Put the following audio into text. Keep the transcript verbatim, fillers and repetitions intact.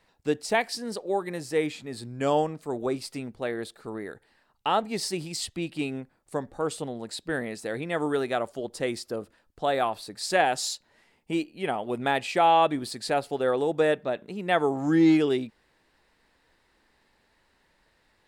The Texans organization is known for wasting players' career. Obviously, he's speaking from personal experience there. He never really got a full taste of playoff success. He, you know, with Matt Schaub, he was successful there a little bit, but he never really